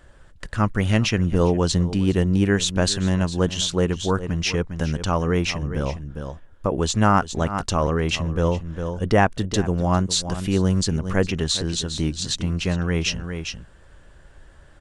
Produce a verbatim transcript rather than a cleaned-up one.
The Comprehension Bill was indeed a neater specimen of legislative workmanship than the Toleration Bill, but was not, like the Toleration Bill, adapted to the wants, the feelings, and the prejudices of the existing generation.